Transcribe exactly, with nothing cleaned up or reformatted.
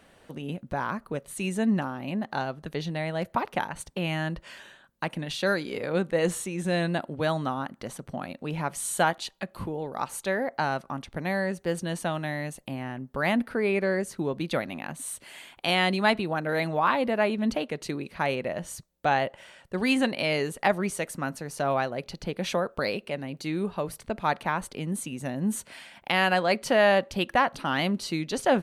back with season nine of the Visionary Life podcast. And I can assure you this season will not disappoint. We have such a cool roster of entrepreneurs, business owners, and brand creators who will be joining us. And you might be wondering, why did I even take a two-week hiatus? But the reason is every six months or so, I like to take a short break, and I do host the podcast in seasons. And I like to take that time to just